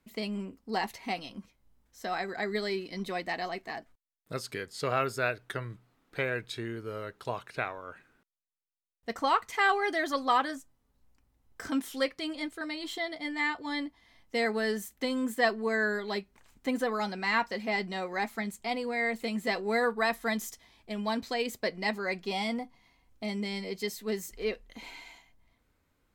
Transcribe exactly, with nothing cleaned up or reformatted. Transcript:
thing left hanging. So I, I really enjoyed that. I like that. That's good. So how does that compare to the clock tower? The clock tower, there's a lot of conflicting information in that one. There was things that were like things that were on the map that had no reference anywhere, things that were referenced in one place but never again. And then it just was it